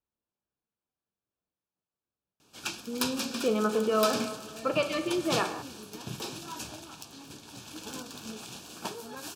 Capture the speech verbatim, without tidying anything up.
Mm, tiene más sentido ahora. Porque yo soy sincera,